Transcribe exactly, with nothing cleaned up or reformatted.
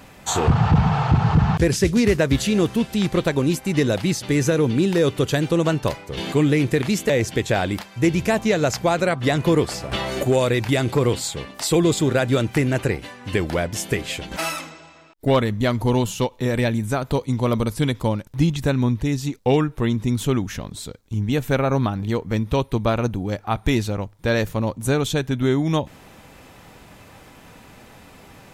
Per seguire da vicino tutti i protagonisti della Bis Pesaro milleottocentonovantotto, con le interviste e speciali dedicati alla squadra biancorossa. Cuore biancorosso, solo su Radio Antenna tre, The Web Station. Cuore biancorosso è realizzato in collaborazione con Digital Montesi All Printing Solutions, in via Ferraro Manlio ventotto barra due a Pesaro, telefono zero sette due uno